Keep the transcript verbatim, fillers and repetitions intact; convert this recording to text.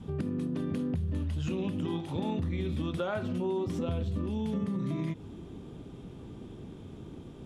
junto com o riso das moças do Rio.